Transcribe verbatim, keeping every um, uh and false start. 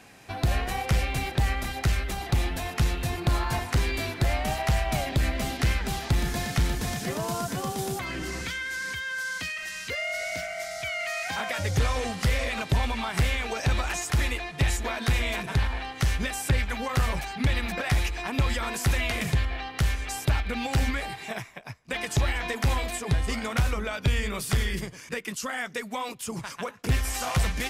I got the globe, yeah, in the palm of my hand. Wherever I spin it, that's where I land. Let's save the world, men in black, I know you understand. Stop the movement. They can try if they want to. Ignorar los latinos, sí. They can try if they want to. What pits are a bit